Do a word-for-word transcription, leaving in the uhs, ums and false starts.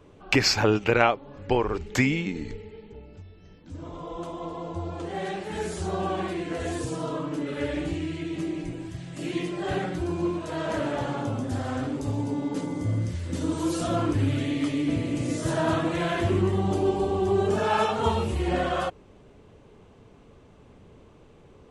que saldrá por ti.